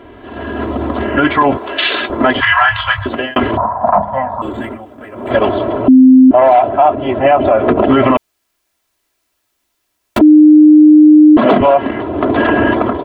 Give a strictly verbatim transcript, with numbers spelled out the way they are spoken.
Neutral. Make sure your range sector's down. Cancel the signal. Speed up kettles. Alright, half gears now, so moving on.